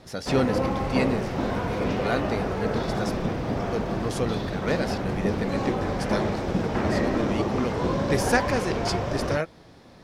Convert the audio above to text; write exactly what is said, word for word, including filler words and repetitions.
sensaciones que tú tienes en el volante en el momento que estás, bueno, no solo en carrera, sino evidentemente cuando estás en la preparación del vehículo, te sacas del chip de estar